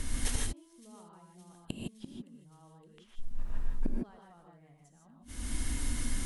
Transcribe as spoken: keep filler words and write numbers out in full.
lie not in human knowledge, replied Father Anselm.